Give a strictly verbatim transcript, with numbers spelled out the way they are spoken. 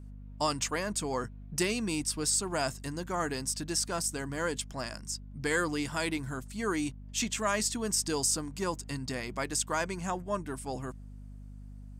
On Trantor, Day meets with Sareth in the gardens to discuss their marriage plans. Barely hiding her fury, she tries to instill some guilt in Day by describing how wonderful her